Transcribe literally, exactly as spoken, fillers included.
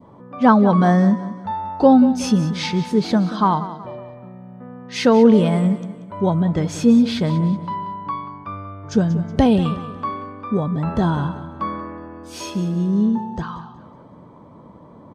让我们恭请十字圣号，收敛我们的心神，准备我们的祈祷。